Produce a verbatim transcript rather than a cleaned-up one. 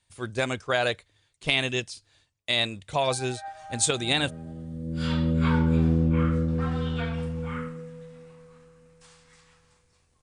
for Democratic candidates and causes. And so the N F L...